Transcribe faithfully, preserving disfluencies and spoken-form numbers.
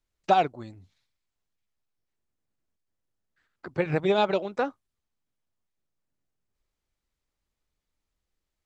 Darwin. Repíteme la pregunta.